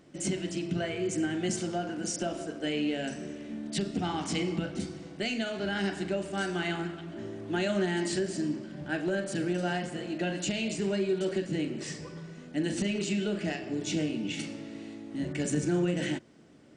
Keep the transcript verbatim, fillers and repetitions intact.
Nativity plays, and I missed a lot of the stuff that they uh, took part in, but they know that I have to go find my own, my own answers, and I've learned to realize that you've got to change the way you look at things, and the things you look at will change, because there's no way to handle it.